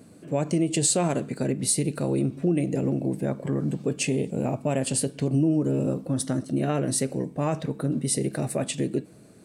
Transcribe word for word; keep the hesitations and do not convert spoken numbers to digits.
poate necesară pe care biserica o impune de-a lungul veacurilor după ce apare această turnură constantiniană în secolul patru, când biserica face legătură